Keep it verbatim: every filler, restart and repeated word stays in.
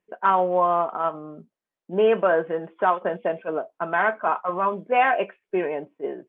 our um, neighbors in South and Central America around their experiences